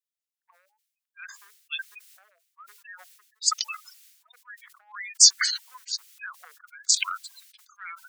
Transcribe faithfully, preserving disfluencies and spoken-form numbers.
Investment, lending, home, unannounced discipline. Leverage Corrient's exclusive network of experts to craft